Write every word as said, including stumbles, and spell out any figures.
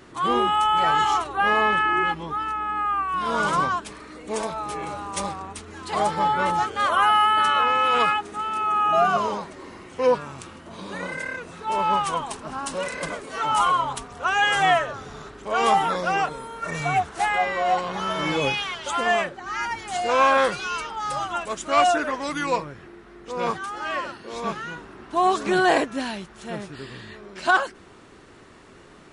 Pa šta se dogodilo? Šta? Pogledajte. Kako?